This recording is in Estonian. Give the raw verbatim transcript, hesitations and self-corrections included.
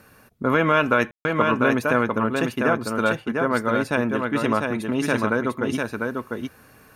Me võime öelda, et võime öelda, probleemist teavitanud Tšehhi teadlastele, peame ka ise endilt küsima, miks me ise seda eduka ise seda eduka